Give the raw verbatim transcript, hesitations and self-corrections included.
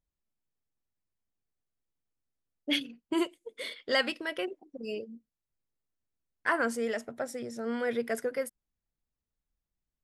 La Big Mac es... sí. Ah, no, sí, las papas sí, son muy ricas. Creo que es